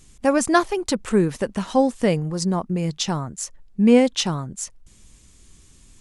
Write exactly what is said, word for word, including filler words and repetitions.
There was nothing to prove that the whole thing was not mere chance, mere chance.